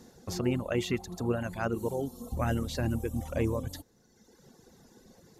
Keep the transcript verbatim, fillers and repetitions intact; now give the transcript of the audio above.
مواصلين، وأي شيء تكتبوا لنا في هذا الجروب، وأهلا وسهلا بكم في أي وقت.